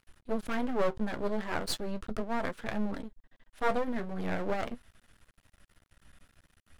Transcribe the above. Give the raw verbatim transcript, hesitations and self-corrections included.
You will find a rope in that little house where you put the water for Emily. Father and Emily are away."